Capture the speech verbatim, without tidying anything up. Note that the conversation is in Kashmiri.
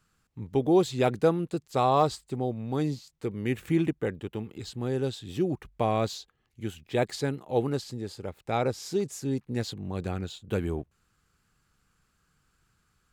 بہٕ گوٚوُس یکدم تہٕ ژاس تِمو مٔنٛزۍ تہٕ مِڈ فیلڈٕ پٮ۪ٹھ دِتُم اِسماعیلس زیوٗٹھ پاس یُس جیکسن اووَنس سٕنٛدِس رفتارس سۭتۍ سۭتۍ نٮ۪صف مٲدانس دویوو۔